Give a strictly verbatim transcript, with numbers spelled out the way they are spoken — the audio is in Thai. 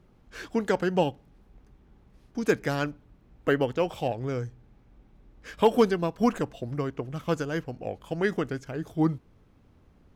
คุณกลับไปบอกผู้จัดการไปบอกเจ้าของเลยเขาควรจะมาพูดกับผมโดยตรงถ้าเขาจะไล่ผมออกเขาไม่ควรจะใช้คุณ